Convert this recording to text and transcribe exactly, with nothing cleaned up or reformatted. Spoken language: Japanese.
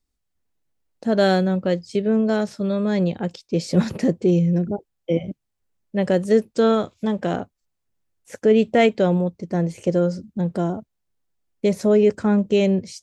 ただ、なんか自分がその前に飽きてしまったっていうのがあって、なんかずっと、なんか作りたいとは思ってたんですけど、なんか、で、そういう関係し